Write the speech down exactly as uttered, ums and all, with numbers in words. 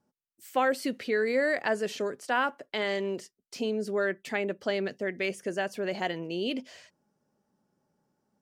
far superior as a shortstop, and teams were trying to play him at third base because that's where they had a need.